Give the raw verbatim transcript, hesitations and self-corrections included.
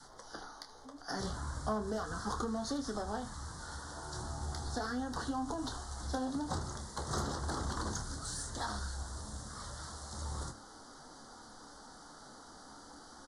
Allez. Oh merde, il faut recommencer, c'est pas vrai. Ça n'a rien pris en compte, sérieusement. Ah.